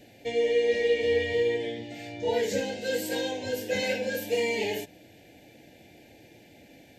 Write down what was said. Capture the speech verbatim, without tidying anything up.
Pois juntos somos vivos que